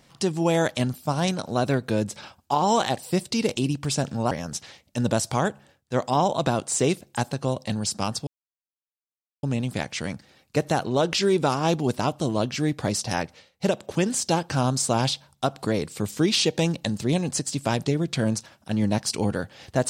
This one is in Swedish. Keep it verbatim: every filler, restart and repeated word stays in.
activewear and fine leather goods, all at fifty to eighty percent less brands. And the best part? They're all about safe, ethical, and responsible manufacturing. Get that luxury vibe without the luxury price tag. Hit up quince.com slash upgrade for free shipping and three sixty-five day returns on your next order. That's